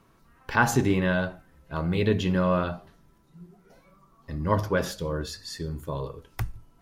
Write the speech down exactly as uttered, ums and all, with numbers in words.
Pasadena, Alameda Genoa, and Northwest stores soon followed.